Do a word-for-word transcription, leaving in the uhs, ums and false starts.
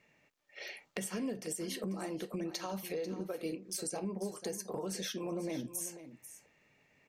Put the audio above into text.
Es handelte sich um einen Dokumentarfilm über den Zusammenbruch des russischen Monuments.